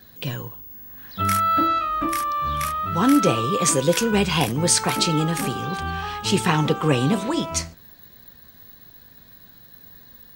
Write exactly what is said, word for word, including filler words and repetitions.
Go. One day, as the little red hen was scratching in a field, she found a grain of wheat.